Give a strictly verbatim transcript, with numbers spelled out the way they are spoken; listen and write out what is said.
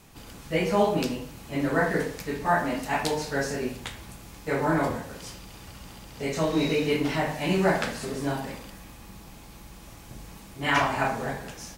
They told me in the record department at Wilkes-Barre City, there were no records. They told me they didn't have any records, there was nothing. Now I have records.